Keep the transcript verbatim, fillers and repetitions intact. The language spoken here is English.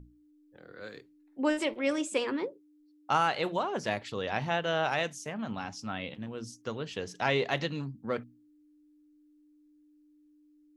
All right. Was it really salmon? Uh, it was actually. I had uh, I had salmon last night, and it was delicious. I I didn't rotate